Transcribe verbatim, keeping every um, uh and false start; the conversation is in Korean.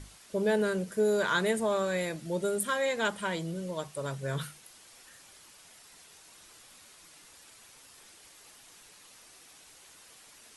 보면은 그 안에서의 모든 사회가 다 있는 것 같더라고요.